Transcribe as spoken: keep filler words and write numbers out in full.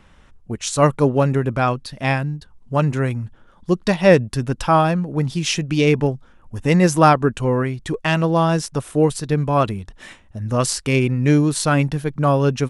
which Sarka wondered about and, wondering, looked ahead to the time when he should be able, within his laboratory, to analyze the force it embodied, and thus gain new scientific knowledge of